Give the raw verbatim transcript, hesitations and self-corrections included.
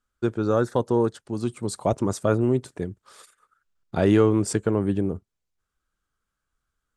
episódios, faltou, tipo, os últimos quatro, mas faz muito tempo. Aí eu não sei que eu não vi de novo.